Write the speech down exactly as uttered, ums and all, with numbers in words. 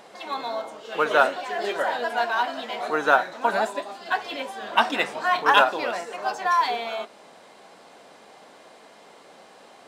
What is that? What is that? これ何ですか？アキレス。アキレス。はい。アキレス。こちらえー